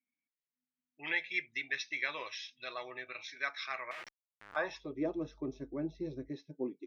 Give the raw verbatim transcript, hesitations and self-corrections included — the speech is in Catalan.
Un equip d'investigadors de la Universitat Harvard ha estudiat les conseqüències d'aquesta política.